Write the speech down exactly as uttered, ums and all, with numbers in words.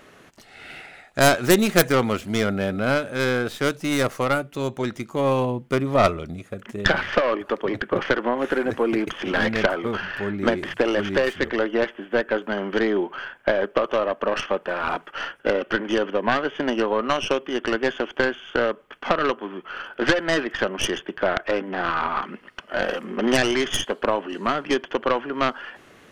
Ε, δεν είχατε όμως μείον ένα ε, σε ό,τι αφορά το πολιτικό περιβάλλον. Είχατε... Καθόλου. Το πολιτικό θερμόμετρο είναι πολύ υψηλά εξάλλου. Πολύ, με τις τελευταίες εκλογές της δέκατης Νοεμβρίου, ε, το τώρα πρόσφατα ε, πριν δύο εβδομάδες, είναι γεγονός ότι οι εκλογές αυτές, ε, παρόλο που δεν έδειξαν ουσιαστικά ένα, ε, μια λύση στο πρόβλημα, διότι το πρόβλημα